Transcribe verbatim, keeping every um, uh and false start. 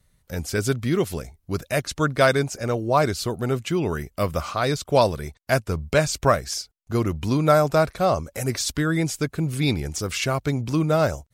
and says it beautifully with expert guidance and a wide assortment of jewelry of the highest quality at the best price. Go to Blue Nile dot com and experience the convenience of shopping Blue Nile,